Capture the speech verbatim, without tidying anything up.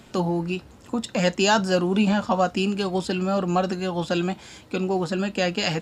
तो होगी। कुछ एहतियात ज़रूरी हैं ख़वातीन के गुस्ल में और मर्द के गुस्ल में कि उनको गुस्ल में क्या क्या